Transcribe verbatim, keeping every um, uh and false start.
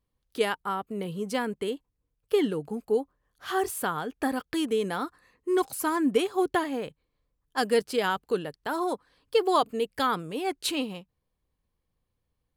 کیا آپ نہیں جانتے کہ لوگوں کو ہر سال ترقی دینا نقصان دہ ہوتا ہے، اگرچہ آپ کو لگتا ہو کہ وہ اپنے کام میں اچھے ہیں؟